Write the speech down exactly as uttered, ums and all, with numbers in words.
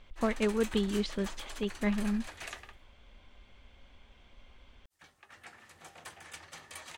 for it would be useless to seek for him.